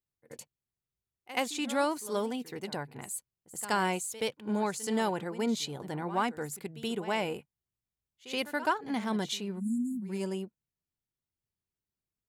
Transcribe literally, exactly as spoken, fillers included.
As she drove slowly through the darkness, the sky spit more snow at her windshield than her wipers could beat away. She had forgotten how much she really